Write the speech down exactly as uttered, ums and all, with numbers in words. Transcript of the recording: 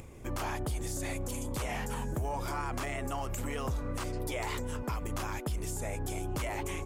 Be back in a second, yeah. Work hard, man, no drill. Yeah, I'll be back in a second, yeah.